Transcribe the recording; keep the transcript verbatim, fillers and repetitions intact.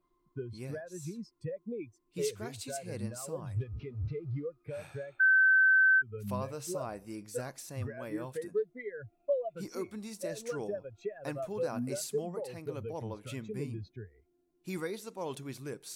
The yes. strategies, techniques. He scratched his head and sighed. That can take your contract to the Father sighed the exact same way often. He opened his desk drawer and pulled out a small rectangular bottle of Jim Beam. He raised the bottle to his lips